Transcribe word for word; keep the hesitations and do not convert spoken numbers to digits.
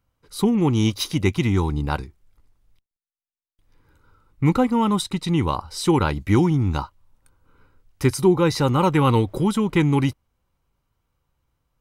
相互に行き来できるようになる。向かい側の敷地には将来病院が、鉄道会社ならではの好条件の立